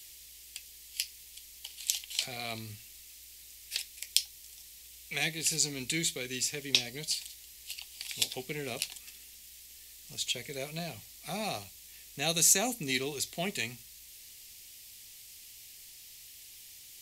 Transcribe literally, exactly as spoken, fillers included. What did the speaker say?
um, magnetism induced by these heavy magnets. We'll open it up. Let's check it out now. Ah, now the south needle is pointing